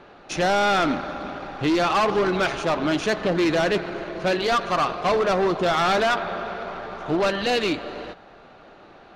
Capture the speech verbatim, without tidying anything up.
الشام هي أرض المحشر، من شك في ذلك فليقرأ قوله تعالى: هو الذي